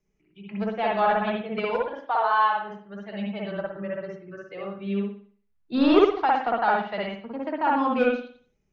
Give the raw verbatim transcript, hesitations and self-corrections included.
de que você agora vai entender outras palavras que você não entendeu da primeira vez que você ouviu. E isso faz total diferença, porque você está num ambiente